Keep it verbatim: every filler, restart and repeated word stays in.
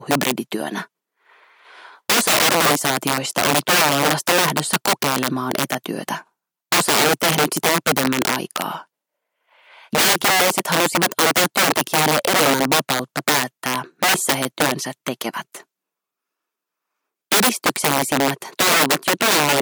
hybridityönä. Osa organisaatioista oli tuolla vasta lähdössä kokeilemaan etätyötä. Osa oli tehnyt sitä jo pidemmän aikaa. Jälkimmäiset halusivat antaa työntekijöille enemmän vapautta päättää, missä he työnsä tekevät. Edistyksellisimmät toivat jo tuolloin